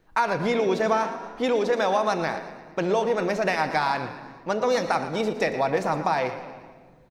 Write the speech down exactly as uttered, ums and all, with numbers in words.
อ่ะแต่พี่รู้ใช่ปะพี่รู้ใช่ไหมว่ามันอ่ะเป็นโรคที่มันไม่แสดงอาการมันต้องอย่างต่ำยี่สิบเจ็ดวันด้วยซ้ำไป